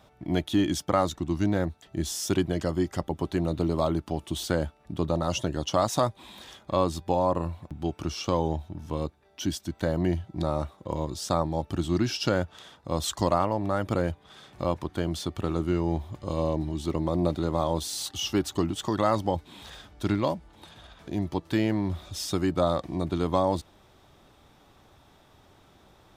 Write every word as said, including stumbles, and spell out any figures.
nekje iz prazgodovine, iz srednjega veka, pa potem nadaljevali pot vse do današnjega časa. Zbor bo prišel v čisti temi na samo prizorišče s koralom najprej, potem se prelevil oziroma nadaljeval s švedsko ljudsko glasbo Trilo in potem seveda nadaljeval